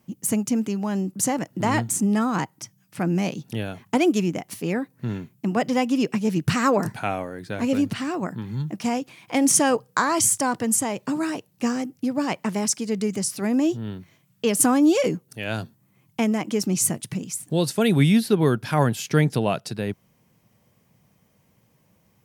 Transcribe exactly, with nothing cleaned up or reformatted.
Second Timothy one seven. That's mm-hmm. not from me. Yeah. I didn't give you that fear. Mm. And what did I give you? I gave you power. Power, exactly. I gave you power. Mm-hmm. Okay? And so I stop and say, all right, God, you're right. I've asked you to do this through me. Mm. It's on you. Yeah. And that gives me such peace. Well, it's funny. We use the word power and strength a lot today.